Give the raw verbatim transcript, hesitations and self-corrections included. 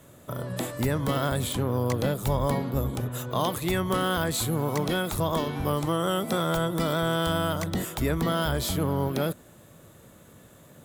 یه معشوق خوابم، آخ یه معشوق خوابم، یه معشوق